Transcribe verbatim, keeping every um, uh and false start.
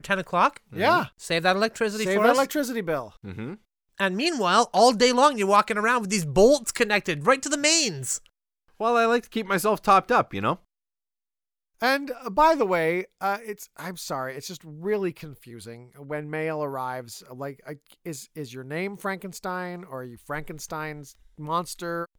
ten o'clock. Yeah. Mm-hmm. Save that electricity Save for us. Save that electricity bill. Mm-hmm. And meanwhile, all day long, you're walking around with these bolts connected right to the mains. Well, I like to keep myself topped up, you know? And uh, by the way, uh, it's I'm sorry, it's just really confusing when mail arrives. Like, uh, is is your name Frankenstein, or are you Frankenstein's monster?